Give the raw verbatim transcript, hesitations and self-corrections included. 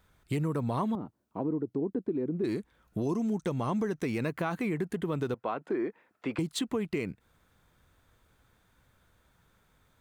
என்னோட மாமா அவரோட தோட்டத்துல இருந்து ஒரு மூட்டை மாம்பழத்தை எனக்காக எடுத்துட்டு வந்தத பார்த்து திகைச்சு போயிட்டேன்.